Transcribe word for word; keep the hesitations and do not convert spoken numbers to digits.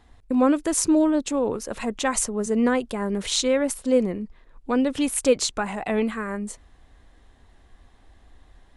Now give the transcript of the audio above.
In one of the smaller drawers of her dresser was a nightgown of sheerest linen, wonderfully stitched by her own hand.